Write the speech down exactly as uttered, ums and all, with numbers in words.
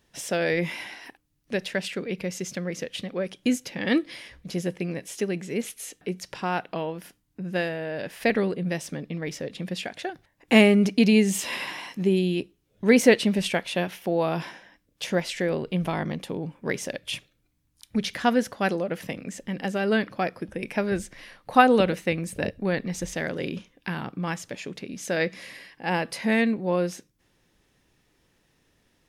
So the Terrestrial Ecosystem Research Network is TERN, which is a thing that still exists. It's part of the Federal Investment in Research Infrastructure, and it is the research infrastructure for terrestrial environmental research, which covers quite a lot of things. And as I learnt quite quickly, it covers quite a lot of things that weren't necessarily uh, my specialty. So uh, TERN was